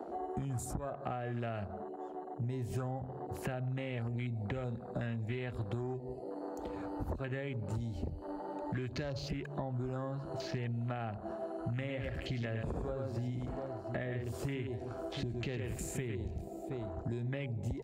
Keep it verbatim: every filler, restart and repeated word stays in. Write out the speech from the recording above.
Une fois à la maison, sa mère lui donne un verre d'eau. Frédéric dit: le taxi ambulance, c'est ma mère qui l'a choisi, elle sait ce qu'elle fait. Le mec dit